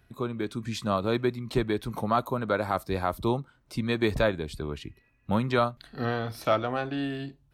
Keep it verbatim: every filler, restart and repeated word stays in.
می‌کنیم بهتون پیشنهادهایی بدیم که بهتون کمک کنه برای هفته هفتم تیم بهتری داشته باشید. معین جان سلام علی.